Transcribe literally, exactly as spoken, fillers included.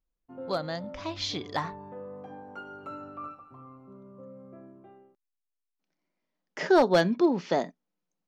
我们开始了。课文部分